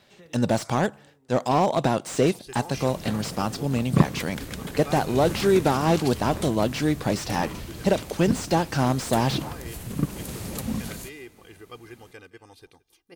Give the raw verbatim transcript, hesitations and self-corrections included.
And the best part? They're all about safe, ethical, and responsible manufacturing. Get that luxury vibe without the luxury price tag. Hit up quince dot com slash